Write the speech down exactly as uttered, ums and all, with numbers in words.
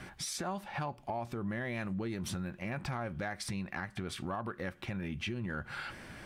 Self-help author Marianne Williamson and anti-vaccine activist Robert F. Kennedy Junior